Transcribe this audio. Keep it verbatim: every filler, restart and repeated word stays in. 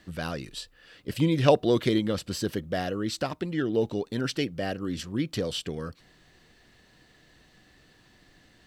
values. If you need help locating a specific battery, stop into your local Interstate Batteries retail store